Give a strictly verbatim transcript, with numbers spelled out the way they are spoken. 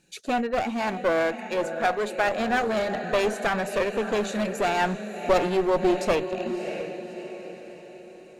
Each candidate handbook is published by N L N based on a certification exam that you will be taking.